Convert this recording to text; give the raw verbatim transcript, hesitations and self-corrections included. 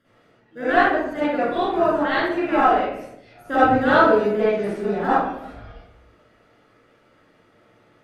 Remember to take a full course on antibiotics. Stopping early is dangerous for your health.